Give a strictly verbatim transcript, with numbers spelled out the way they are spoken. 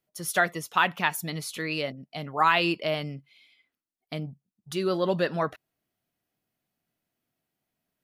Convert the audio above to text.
to start this podcast ministry and, and write and, and do a little bit more